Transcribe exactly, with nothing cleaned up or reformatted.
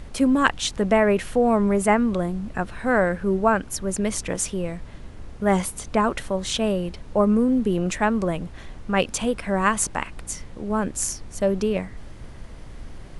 too much the buried form resembling of her who once was mistress here, lest doubtful shade or moonbeam trembling might take her aspect once so dear.